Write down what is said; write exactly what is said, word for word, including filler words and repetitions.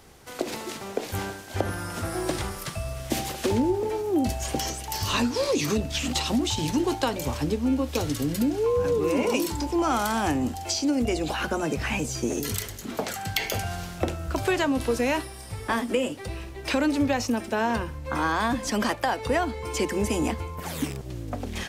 오, 아이고 이건 무슨 잠옷이 입은 것도 아니고 안 입은 것도 아니고. 아, 왜? 이쁘구만. 신혼인데 좀 과감하게 가야지. 커플 잠옷 보세요? 아, 네. 결혼 준비하시나 보다. 아, 전 갔다 왔고요. 제 동생이야.